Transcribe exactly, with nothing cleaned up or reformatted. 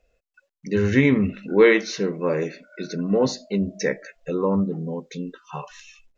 The rim where it survived is the most intact along the northern half.